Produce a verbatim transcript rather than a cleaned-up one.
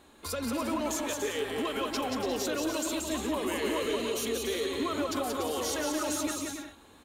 nueve uno siete, nueve ocho uno, cero uno siete nueve, nueve uno siete, nueve ocho uno, cero uno siete.